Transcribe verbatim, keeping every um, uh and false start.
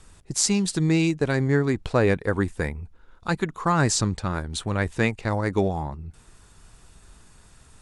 It seems to me that I merely play at everything. I could cry sometimes when I think how I go on.